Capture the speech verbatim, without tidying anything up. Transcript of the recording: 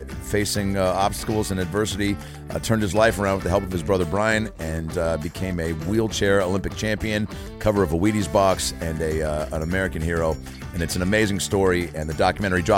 Facing uh, obstacles and adversity, uh, turned his life around with the help of his brother Brian, and uh, became a wheelchair Olympic champion, cover of a Wheaties box, and a uh, an American hero. And it's an amazing story, and the documentary dropped